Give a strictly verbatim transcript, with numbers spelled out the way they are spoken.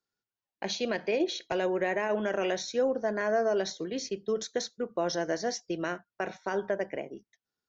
Així mateix, elaborarà una relació ordenada de les sol·licituds que es proposa desestimar per falta de crèdit.